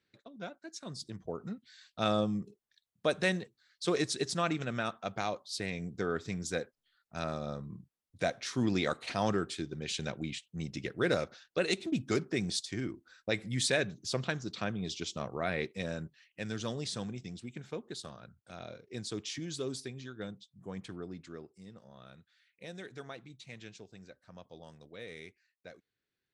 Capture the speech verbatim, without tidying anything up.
oh, that, that sounds important. Um, but then, so it's, it's not even about, about saying there are things that, um, that truly are counter to the mission that we need to get rid of, but it can be good things too. Like you said, sometimes the timing is just not right. And, and there's only so many things we can focus on. Uh, and so choose those things you're going to, going to really drill in on. And there, there might be tangential things that come up along the way that